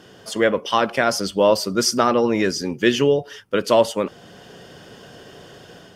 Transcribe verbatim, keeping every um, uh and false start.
So we have a podcast as well. So this not only is in visual, but it's also an